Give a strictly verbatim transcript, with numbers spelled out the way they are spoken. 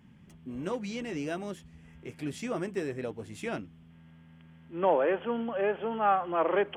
no viene, digamos, exclusivamente desde la oposición. No, es, un, es una, una red